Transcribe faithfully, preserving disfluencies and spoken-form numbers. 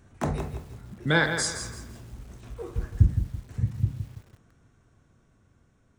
Max.